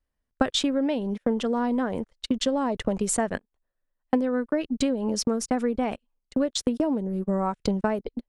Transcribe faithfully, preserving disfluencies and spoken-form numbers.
but she remained from July ninth to July twenty-seventh, and there were great doings most every day, to which the yeomanry were oft invited.